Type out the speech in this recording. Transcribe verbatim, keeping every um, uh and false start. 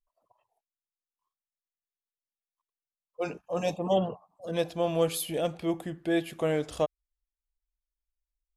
Hon- Honnêtement, honnêtement, moi je suis un peu occupé, tu connais le travail.